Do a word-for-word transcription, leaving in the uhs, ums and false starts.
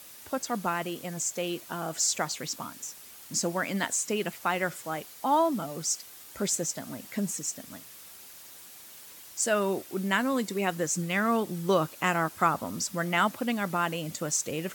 puts our body in a state of stress response. And so we're in that state of fight or flight almost persistently, consistently. So not only do we have this narrow look at our problems, we're now putting our body into a state of